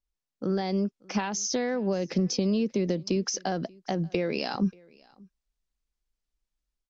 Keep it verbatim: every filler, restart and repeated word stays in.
Lancaster would continue through the Dukes of Aveiro.